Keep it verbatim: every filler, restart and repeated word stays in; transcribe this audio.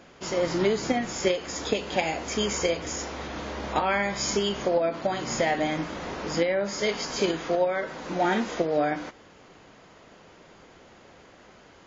It says Nuisance six Kit Kat T six R C four point seven zero six two four one four.